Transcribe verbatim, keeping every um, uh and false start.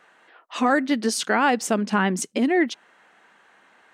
hard to describe sometimes energy.